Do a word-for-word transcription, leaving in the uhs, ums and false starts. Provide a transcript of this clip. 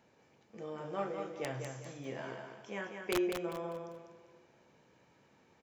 No lah not really kia si lah, kia pain lor.